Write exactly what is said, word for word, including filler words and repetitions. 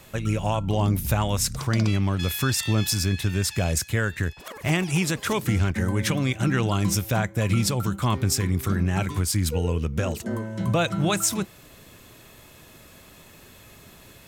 slightly oblong phallus cranium are the first glimpses into this guy's character. And he's a trophy hunter, which only underlines the fact that he's overcompensating for inadequacies below the belt. But what's with